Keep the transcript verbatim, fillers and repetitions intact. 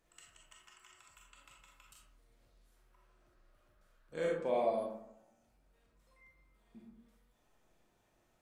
Epa!